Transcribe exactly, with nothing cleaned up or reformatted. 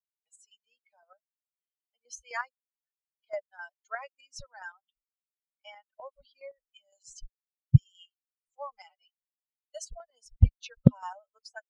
a C D cover. And you see I can uh, drag these around, and over here is the formatting. This one is picture pile. It looks like